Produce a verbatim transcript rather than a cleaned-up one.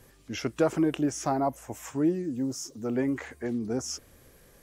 You should definitely sign up for free. Use the link in this